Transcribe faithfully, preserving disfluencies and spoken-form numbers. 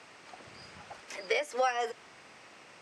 This was